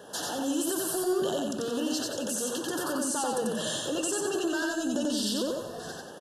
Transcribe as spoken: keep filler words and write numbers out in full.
En hij is de Food and Beverage Executive Consultant. En ik zit met die man en ik denk, joh,